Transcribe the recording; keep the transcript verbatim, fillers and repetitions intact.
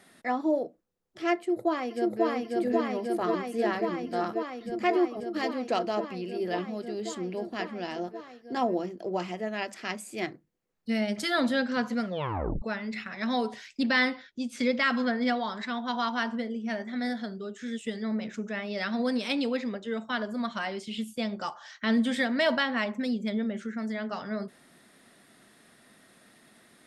然后他去画一个，比如就是那种房子呀什么的，他就很快就找到比例了，然后就什么都画出来了。那我我还在那儿擦线。对，这种就是靠基本观察，然后一般一其实大部分那些网上画画画特别厉害的，他们很多就是学那种美术专业，然后问你，哎，你为什么就是画的这么好啊？尤其是线稿，反正就是没有办法，他们以前就美术生经常搞那种。